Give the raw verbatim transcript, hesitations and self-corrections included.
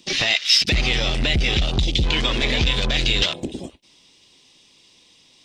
Facts. Back it up, back it up. Two, two, three gon' make a nigga back it up.